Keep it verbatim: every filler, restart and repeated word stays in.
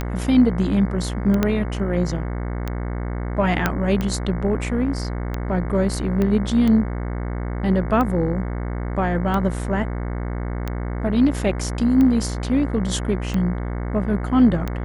offended the Empress Maria Theresa by outrageous debaucheries, by gross irreligion, and above all, by a rather flat, but in effect stingingly satirical description of her conduct